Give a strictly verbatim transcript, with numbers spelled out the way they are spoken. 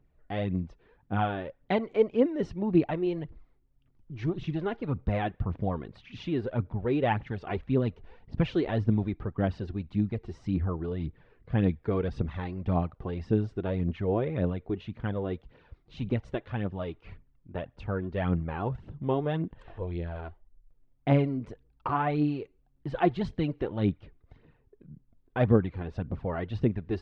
And uh, and and in this movie, I mean, she does not give a bad performance. She is a great actress. I feel like, especially as the movie progresses, we do get to see her really kind of go to some hangdog places that I enjoy. I like when she kind of like, she gets that kind of like, that turned down mouth moment. Oh, yeah. And I, I just think that, like, I've already kind of said before, I just think that this